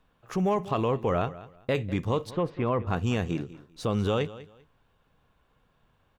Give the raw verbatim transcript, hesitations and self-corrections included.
বাথৰুমৰ ফালৰ পৰা এক বিভৎস চিঞৰ ভাঁহি আহিল। সঞ্জয়